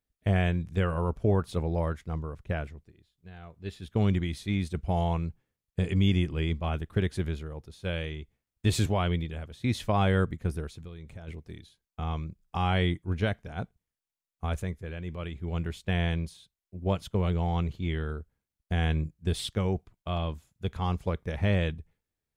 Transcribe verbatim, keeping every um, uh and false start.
and there are reports of a large number of casualties. Now, this is going to be seized upon immediately by the critics of Israel to say, this is why we need to have a ceasefire, because there are civilian casualties. Um, I reject that. I think that anybody who understands what's going on here and the scope of the conflict ahead